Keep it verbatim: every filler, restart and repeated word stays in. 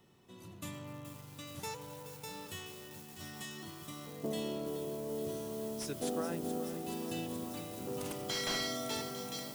Subscribe.